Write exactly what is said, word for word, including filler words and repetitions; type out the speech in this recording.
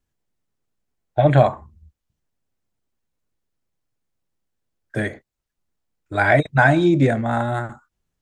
唐朝。对，来难一点吗？